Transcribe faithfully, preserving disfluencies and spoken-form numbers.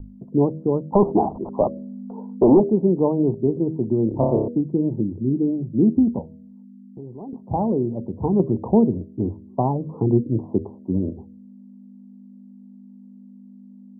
North Shore Toastmasters Club. When Nick isn't growing his business or doing public speaking, he's meeting new people. His lunch tally at the time of recording is five hundred sixteen.